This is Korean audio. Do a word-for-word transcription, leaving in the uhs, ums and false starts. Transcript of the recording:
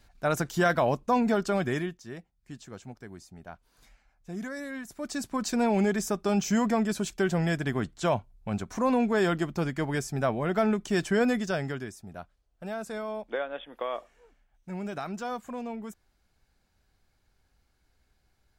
따라서 기아가 어떤 결정을 내릴지 귀추가 주목되고 있습니다. 자, 일요일 스포츠 스포츠는 오늘 있었던 주요 경기 소식들 정리해드리고 있죠. 먼저 프로농구의 열기부터 느껴보겠습니다. 월간 루키의 조현일 기자 연결되어 있습니다. 안녕하세요. 네, 안녕하십니까. 네, 오늘 남자 프로농구